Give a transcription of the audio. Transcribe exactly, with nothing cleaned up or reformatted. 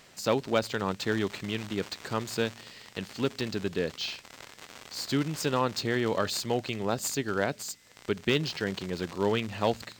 southwestern Ontario community of Tecumseh and flipped into the ditch. Students in Ontario are smoking less cigarettes, but binge drinking is a growing health